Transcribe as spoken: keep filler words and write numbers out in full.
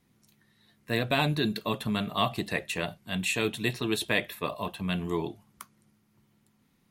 They abandoned Ottoman architecture and showed little respect for Ottoman rule.